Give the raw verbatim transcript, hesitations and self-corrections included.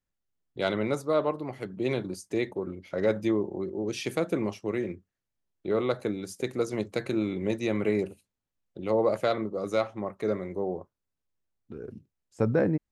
يعني من الناس بقى برضو محبين الستيك والحاجات دي، و- و- والشيفات المشهورين يقول لك الستيك لازم يتاكل ميديم رير، اللي هو بقى فعلا بيبقى زي احمر كده من جوه. صدقني